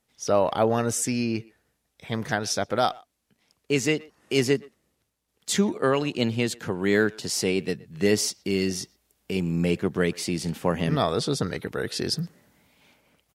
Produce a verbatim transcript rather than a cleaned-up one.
So I want to see him kind of step it up. Is it is it too early in his career to say that this is a make-or-break season for him? No, this was a make-or-break season.